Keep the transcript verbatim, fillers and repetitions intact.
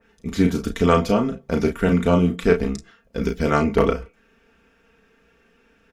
included the Kelantan and the Terengganu keping and the Penang dollar.